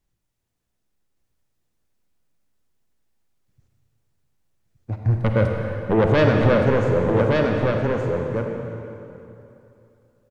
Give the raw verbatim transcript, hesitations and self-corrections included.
هي فعلا فيها فرص، هي فعلا فيها فرص يا رجال.